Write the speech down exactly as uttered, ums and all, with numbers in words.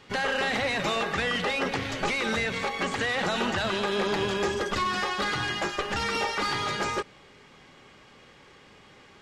कर रहे हो बिल्डिंग की लिफ्ट से हमदम।